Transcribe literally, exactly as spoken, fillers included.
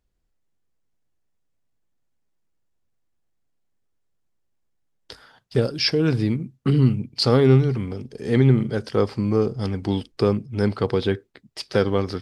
Ya şöyle diyeyim, sana inanıyorum ben. Eminim etrafında hani buluttan nem kapacak tipler vardır.